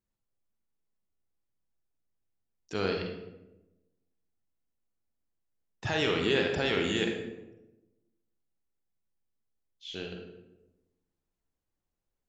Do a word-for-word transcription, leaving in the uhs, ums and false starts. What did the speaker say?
对，它有叶，它有叶，是